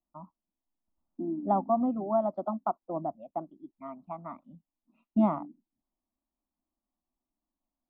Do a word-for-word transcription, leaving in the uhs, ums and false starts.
เนาะเราก็ไม่รู้ว่าเราจะต้องปรับตัวแบบนี้กันไปอีกนานแค่ไหนเนี่ย